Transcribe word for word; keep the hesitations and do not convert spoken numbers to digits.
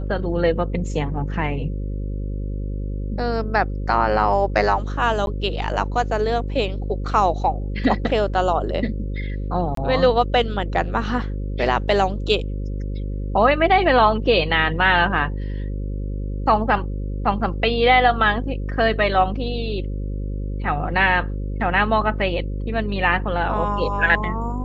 จะรู้เลยว่าเป็นเสียงของใครเออแบบตอนเราไปร้องคาราโอเกะอะเราก็จะเลือกเพลงคุกเข่าของค็อกเทลตลอดเลยอ๋อไม่รู้ว่าเป็นเหมือนกันปะคะเวลาไปร้องเกะโอ้ยไม่ได้ไปร้องเก๋นานมากแล้วค่ะสองสามสองสามปีได้แล้วมั้งที่เคยไปร้องที่แถวหน้าแถวหน้ามอเกษตรที่มันมีร้านคาราอ๋อโอเกะร้านนึง